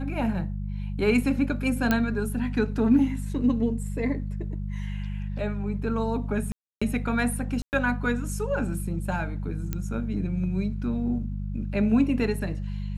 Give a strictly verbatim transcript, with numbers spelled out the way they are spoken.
guerra. E aí você fica pensando, ai meu Deus, será que eu tô mesmo no mundo certo? É muito louco, assim. Aí você começa a questionar coisas suas, assim, sabe? Coisas da sua vida. Muito, é muito interessante.